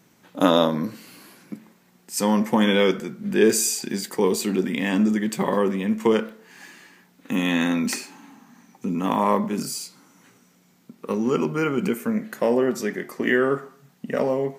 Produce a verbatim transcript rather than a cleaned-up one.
Um, someone pointed out that this is closer to the end of the guitar, the input, and the knob is a little bit of a different color. It's like a clear yellow